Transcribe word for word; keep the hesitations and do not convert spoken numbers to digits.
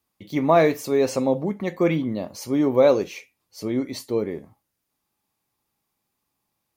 які мають своє самобутнє коріння, свою велич, свою історію.